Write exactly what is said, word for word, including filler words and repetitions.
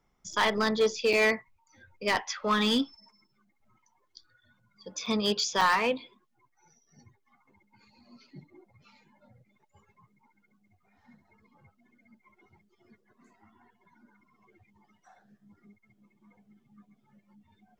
Side lunges here, we got twenty, so ten each side.